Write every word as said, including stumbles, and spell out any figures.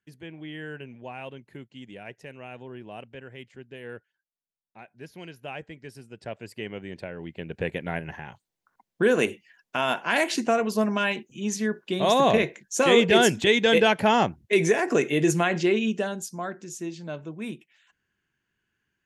He's been weird and wild and kooky. The I ten rivalry, a lot of bitter hatred there. Uh, this one is the, I think this is the toughest game of the entire weekend to pick at nine and a half. Really? Uh, I actually thought it was one of my easier games oh, to pick. So J E Dunn, J E Dunn dot com. Exactly. It is my J E Dunn smart decision of the week.